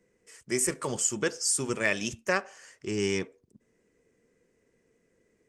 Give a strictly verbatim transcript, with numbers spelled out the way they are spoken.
Debe ser como súper surrealista. eh,